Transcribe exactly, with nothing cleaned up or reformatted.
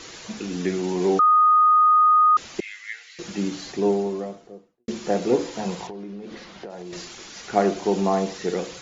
Luro dislorapatide tablets and Colimix discaricoamide syrup.